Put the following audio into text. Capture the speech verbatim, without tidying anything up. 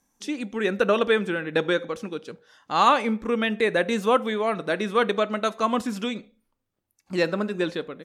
ఇప్పుడు ఎంత డెవలప్ అయ్యాం చూడండి, డెబ్బై ఒక్క పర్సెంట్కి వచ్చాం. ఆ ఇంప్రూవ్మెంటే, that is what we want, that is what department of commerce is doing. ఇది ఎంతమందికి తెలిసి చెప్పండి.